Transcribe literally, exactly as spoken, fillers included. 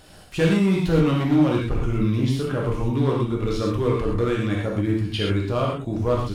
Fjalimit të nominuarit për kryeministër ka përfunduar duke prezantuar për Brejën e kabinetit qeveritar ku vartë